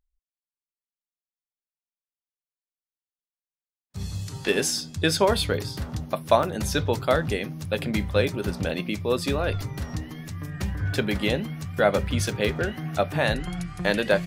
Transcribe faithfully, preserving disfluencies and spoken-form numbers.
This is Horse Race, a fun and simple card game that can be played with as many people as you like. To begin, grab a piece of paper, a pen, and a deck